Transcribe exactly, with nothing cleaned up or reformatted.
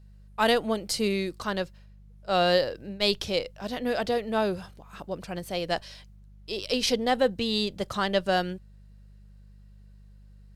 I don't want to kind of uh, make it, I don't know, I don't know what I'm trying to say, that it, it should never be the kind of, um,